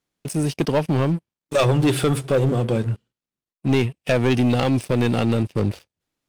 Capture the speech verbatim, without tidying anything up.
als sie sich getroffen haben? Warum die fünf bei ihm arbeiten? Nee, er will die Namen von den anderen fünf.